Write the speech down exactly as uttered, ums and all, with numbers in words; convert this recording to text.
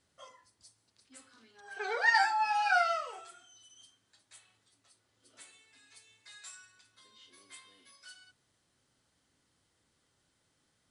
You're coming away.